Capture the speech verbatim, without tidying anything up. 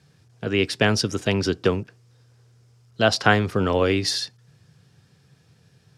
at the expense of the things that don't. Less time for noise.